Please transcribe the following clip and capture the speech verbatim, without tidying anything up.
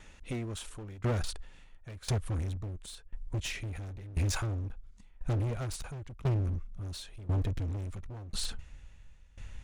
He was fully dressed, except for his boots, which he had in his hand, and he asked her to clean them, as he wanted to leave at once.